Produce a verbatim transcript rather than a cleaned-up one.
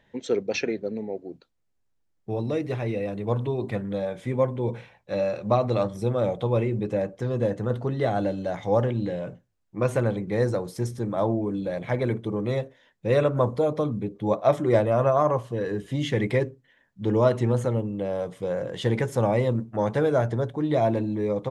العنصر البشري ده انه موجود. والله دي حقيقة، يعني برضو كان في برضو آه، بعض الأنظمة يعتبر إيه بتعتمد اعتماد كلي على الحوار ال- مثلا الجهاز أو السيستم أو ال- الحاجة الإلكترونية. فهي لما بتعطل بتوقف له. يعني أنا أعرف في شركات دلوقتي مثلا، في شركات صناعية معتمدة اعتماد كلي على اللي يعتبر